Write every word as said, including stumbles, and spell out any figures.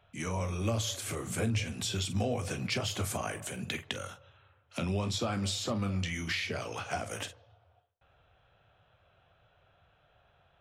Your lust for vengeance is more than justified, Vindicta, and once I'm summoned, you shall have it.